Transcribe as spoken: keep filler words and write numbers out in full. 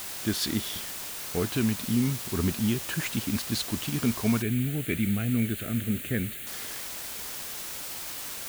dass ich heute mit ihm oder mit ihr tüchtig ins Diskutieren komme, denn nur wer die Meinung des anderen kennt,